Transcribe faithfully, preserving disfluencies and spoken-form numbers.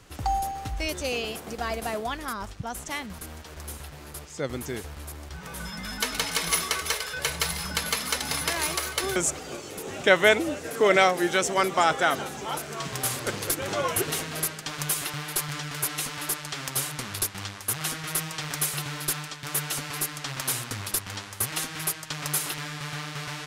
thirty divided by one half plus ten. seventy. All right. Kevin, Kona, we just won Batam.